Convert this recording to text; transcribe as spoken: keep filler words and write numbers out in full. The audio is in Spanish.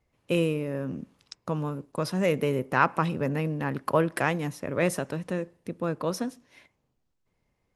eh, como cosas de, de, de tapas y venden alcohol, caña, cerveza, todo este tipo de cosas.